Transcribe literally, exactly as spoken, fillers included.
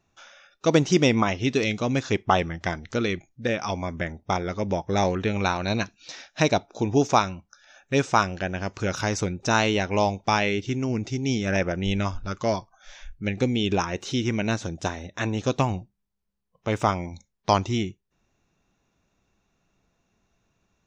ก็เป็นที่ใหม่ๆที่ตัวเองก็ไม่เคยไปเหมือนกันก็เลยได้เอามาแบ่งปันแล้วก็บอกเล่าเรื่องราวนั้นน่ะให้กับคุณผู้ฟังได้ฟังกันนะครับเผื่อใครสนใจอยากลองไปที่นู่นที่นี่อะไรแบบนี้เนาะแล้วก็มันก็มีหลายที่ที่มันน่าสนใจอันนี้ก็ต้องไปฟังตอนที่